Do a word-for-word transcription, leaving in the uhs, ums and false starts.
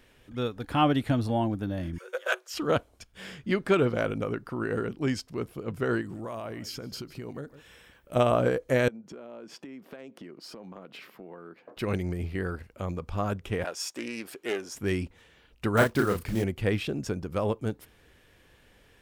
The the comedy comes along with the name. That's right. You could have had another career, at least with a very wry sense of humor. Uh, and uh, Steve, thank you so much for joining me here on the podcast. Steve is the Director of Communications and Development